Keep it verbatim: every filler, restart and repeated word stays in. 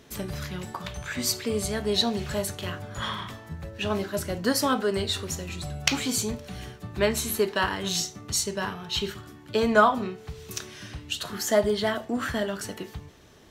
Ça me ferait encore plus plaisir. Déjà on est presque à... Genre on est presque à deux cents abonnés. Je trouve ça juste oufissime. Même si c'est pas, c'est pas un chiffre énorme. Je trouve ça déjà ouf alors que ça fait